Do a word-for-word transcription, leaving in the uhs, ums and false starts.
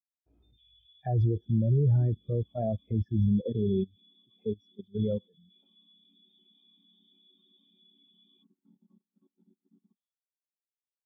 As with many high-profile cases in Italy, the case was reopened.